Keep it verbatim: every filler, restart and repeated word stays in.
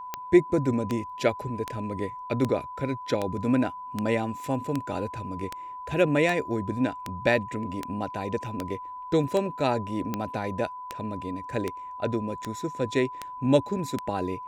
ꯄꯤꯛꯄꯗꯨꯃꯗꯤ ꯆꯥꯛꯈꯨꯝꯗ ꯊꯝꯃꯒꯦ ꯑꯗꯨꯒ ꯈꯔ ꯆꯥꯎꯕꯗꯨꯃꯅ ꯃꯌꯥꯝ ꯐꯝꯐꯝ ꯀꯥꯗ ꯊꯝꯃꯒꯦ ꯈꯔ ꯃꯌꯥꯏ ꯑꯣꯏꯕꯗꯨꯅ ꯕꯦꯗꯔꯨꯝꯒꯤ ꯃꯇꯥꯏꯗ ꯊꯝꯃꯒꯦ ꯇꯨꯝꯐꯝ ꯀꯥꯒꯤ ꯃꯇꯥꯏꯗ ꯊꯝꯃꯒꯦꯅ ꯈꯜꯂꯤ꯫ ꯑꯗꯨ ꯃꯆꯨꯁꯨ ꯐꯖꯩ ꯃꯈꯨꯝꯁꯨ ꯄꯥꯜꯂꯦ꯫